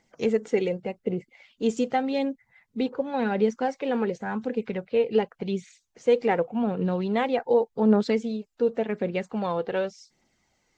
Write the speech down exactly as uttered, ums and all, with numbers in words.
es excelente actriz. Y sí también vi como varias cosas que la molestaban porque creo que la actriz se declaró como no binaria o, o no sé si tú te referías como a otros,